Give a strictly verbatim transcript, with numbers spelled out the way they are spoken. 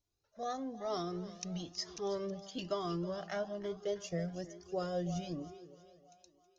Huang Rong meets Hong Qigong while out on adventure with Guo Jing.